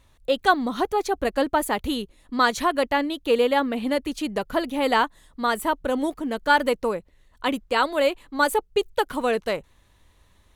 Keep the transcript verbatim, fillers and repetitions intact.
एका महत्त्वाच्या प्रकल्पासाठी माझ्या गटांनी केलेल्या मेहनतीची दखल घ्यायला माझा प्रमुख नकार देतोय आणि त्यामुळे माझं पित्त खवळतंय.